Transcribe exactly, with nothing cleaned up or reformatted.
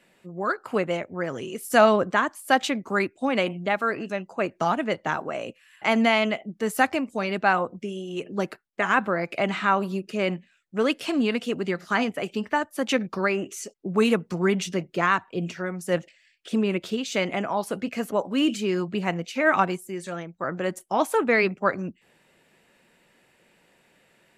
work with it really. So that's such a great point. I never even quite thought of it that way. And then the second point about the like fabric and how you can really communicate with your clients. I think that's such a great way to bridge the gap in terms of communication. And also because what we do behind the chair obviously is really important, but it's also very important